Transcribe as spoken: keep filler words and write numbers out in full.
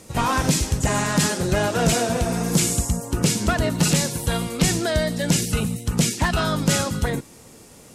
Part-time lovers. But if there's some emergency, have a male friend.